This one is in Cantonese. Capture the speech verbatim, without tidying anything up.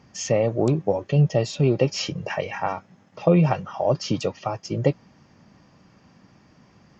社會和經濟需要的前提下推行可持續發展的